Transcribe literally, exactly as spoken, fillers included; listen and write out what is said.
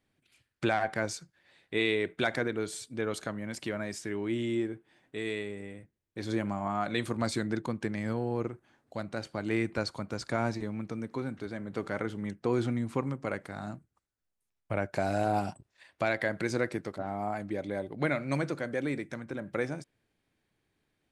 placas, eh, placas de los, de los camiones que iban a distribuir, eh, eso se llamaba la información del contenedor, cuántas paletas, cuántas cajas y un montón de cosas. Entonces a mí me tocaba resumir todo eso en un informe para cada, para cada, para cada empresa a la que tocaba enviarle algo. Bueno, no me tocaba enviarle directamente a la empresa.